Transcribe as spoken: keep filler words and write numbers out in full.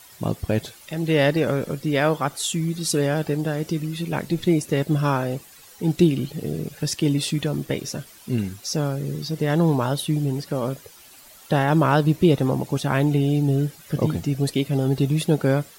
meget bredt. Jamen det er det, og, og de er jo ret syge desværre, dem der er i dialyse. Langt de fleste af dem har øh, en del øh, forskellige sygdomme bag sig. Mm. Så, øh, så det er nogle meget syge mennesker, og der er meget, vi beder dem om at gå til egen læge med, fordi okay. de måske ikke har noget med dialysen at gøre.